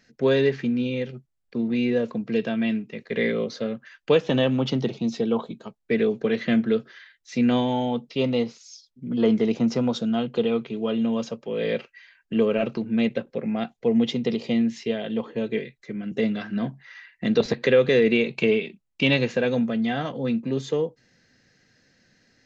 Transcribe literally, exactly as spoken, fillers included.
puede definir tu vida completamente, creo. O sea, puedes tener mucha inteligencia lógica, pero, por ejemplo, si no tienes la inteligencia emocional, creo que igual no vas a poder lograr tus metas por ma- por mucha inteligencia lógica que, que mantengas, ¿no? Entonces creo que debería, que tiene que estar acompañada o incluso